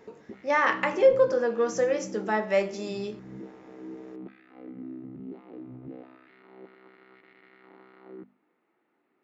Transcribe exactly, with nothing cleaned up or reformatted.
Yeah, I didn't go to the groceries to buy veggie.